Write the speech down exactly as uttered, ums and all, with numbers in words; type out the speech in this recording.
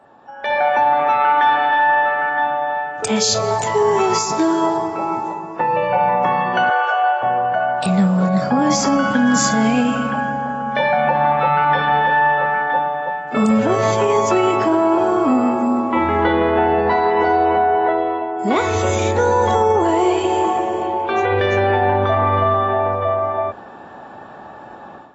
Dashing through the snow in a one-horse open sleigh. Over fields we go, laughing all the way.